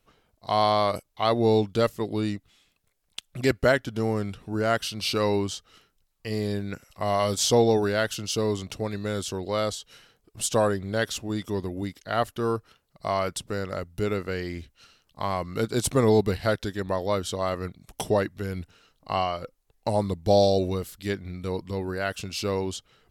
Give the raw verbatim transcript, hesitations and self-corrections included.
uh, I will definitely get back to doing reaction shows in uh, solo reaction shows in twenty minutes or less starting next week or the week after. Uh, it's been a bit of a, um, it, it's been a little bit hectic in my life, so I haven't quite been uh, on the ball with getting the, the reaction shows